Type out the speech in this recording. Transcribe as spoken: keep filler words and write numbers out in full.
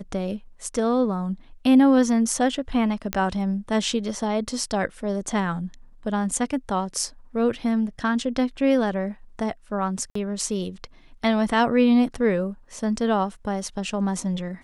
That day, still alone, Anna was in such a panic about him that she decided to start for the town, but on second thoughts, wrote him the contradictory letter that Vronsky received, and without reading it through, sent it off by a special messenger.